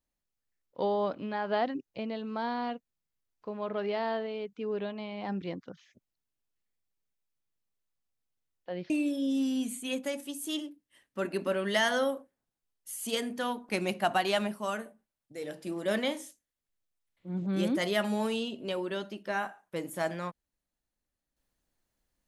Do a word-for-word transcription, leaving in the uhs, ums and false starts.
O nadar en el mar como rodeada de tiburones hambrientos. Está difícil. Y sí, está difícil porque por un lado siento que me escaparía mejor de los tiburones y Ujú. estaría muy neurótica pensando